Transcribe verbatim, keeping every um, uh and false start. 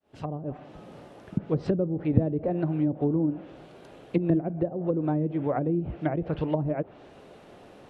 الفرائض. والسبب في ذلك أنهم يقولون إن العبد أول ما يجب عليه معرفة الله عز